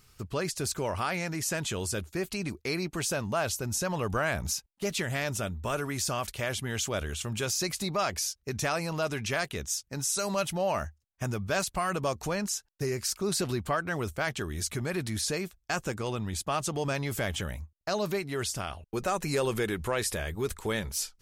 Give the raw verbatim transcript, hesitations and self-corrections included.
the place to score high-end essentials at fifty to eighty percent less than similar brands. Get your hands on buttery soft cashmere sweaters from just sixty bucks, Italian leather jackets, and so much more. And the best part about Quince, they exclusively partner with factories committed to safe, ethical, and responsible manufacturing. Elevate your style without the elevated price tag with Quince.